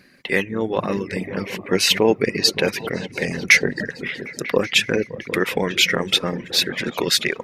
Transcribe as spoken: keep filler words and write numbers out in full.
Daniel Wilding of Bristol-based death grime band Trigger, The Bloodshed performs drums on Surgical Steel.